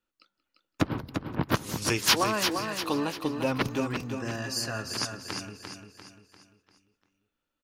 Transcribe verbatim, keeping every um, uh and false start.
They fly, collected them during the service.